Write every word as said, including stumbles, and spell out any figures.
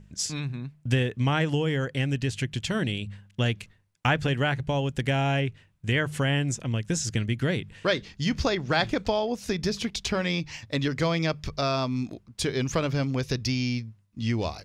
mm-hmm. the my lawyer and the district attorney, like I played racquetball with the guy. They're friends. I'm like, this is going to be great. Right. You play racquetball with the district attorney, and you're going up um, to in front of him with a D U I.